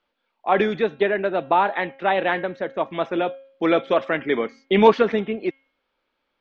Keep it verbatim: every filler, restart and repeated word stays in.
Or do you just get under the bar and try random sets of muscle up, pull-ups or front levers? Emotional thinking is